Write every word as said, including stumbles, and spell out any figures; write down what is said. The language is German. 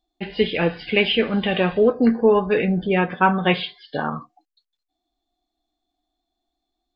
sich als Fläche unter der roten Kurve im Diagramm rechts dar.